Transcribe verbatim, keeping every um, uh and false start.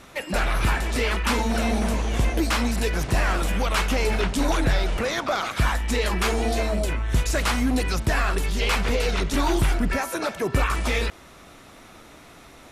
Not a hot damn clue. Beating these niggas down is what I came to do, and I ain't playing by a hot damn rule. Shaking you niggas down if you ain't paying your dues. We passing up your block and